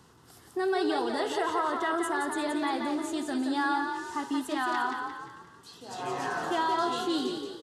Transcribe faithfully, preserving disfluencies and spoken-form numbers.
那么有的时候张小姐买东西怎么样？她比较挑剔。